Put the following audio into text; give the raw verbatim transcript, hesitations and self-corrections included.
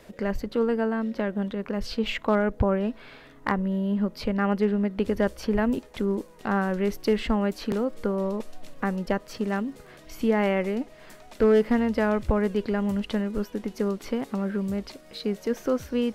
ক্লাসে চলে গেলাম। চার ঘন্টার ক্লাস শেষ করার পরে আমি হচ্ছে নামাজের রুমের দিকে যাচ্ছিলাম, একটু রেস্টের সময় ছিল তো আমি যাচ্ছিলাম সিআইআরে। তো এখানে যাওয়ার পরে দেখলাম অনুষ্ঠানের প্রস্তুতি চলছে। আমার roommate she is just so sweet,